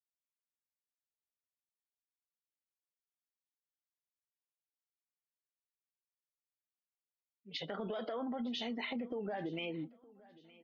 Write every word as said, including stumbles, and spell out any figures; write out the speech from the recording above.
مش هتاخد وقت أوي، أنا برضه مش عايزة حاجة توجع دماغي.